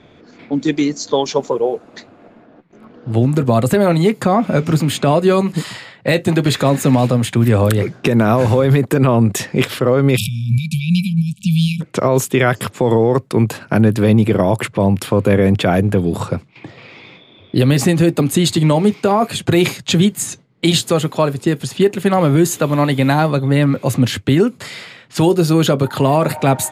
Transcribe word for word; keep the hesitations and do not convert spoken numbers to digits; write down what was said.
Und ich bin jetzt hier schon vor Ort. Wunderbar, das haben wir noch nie gehabt, jemand aus dem Stadion. Ethan, du bist ganz normal da im Studio. Hoi. Genau, hoi miteinander. Ich freue mich nicht weniger motiviert als direkt vor Ort und auch nicht weniger angespannt von dieser entscheidenden Woche. Ja, wir sind heute am Dienstagnachmittag, sprich die Schweiz ist zwar schon qualifiziert für das Viertelfinale, wir wissen aber noch nicht genau, wegen wem was man spielt. So oder so ist aber klar, ich glaube,